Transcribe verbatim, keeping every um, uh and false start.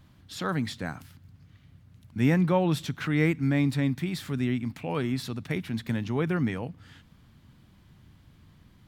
serving staff. The end goal is to create and maintain peace for the employees so the patrons can enjoy their meal,